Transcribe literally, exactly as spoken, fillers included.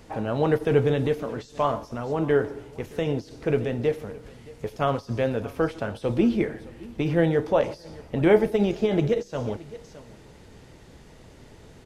And I wonder if there would have been a different response. And I wonder if things could have been different if Thomas had been there the first time. So be here. Be here in your place. And do everything you can to get someone.